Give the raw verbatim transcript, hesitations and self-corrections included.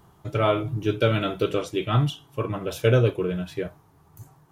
El central, juntament amb tots els lligands, formen l'esfera de coordinació.